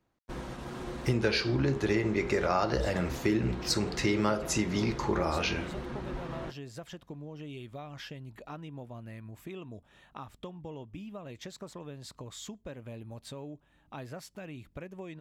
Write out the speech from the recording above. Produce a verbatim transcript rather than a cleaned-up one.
In der Schule drehen wir gerade einen Film zum Thema Zivilcourage. Že za všetko môže jej vášeň k animovanému filmu a v tom bolo bývalé Československo superveľmocou aj za starých predvojnových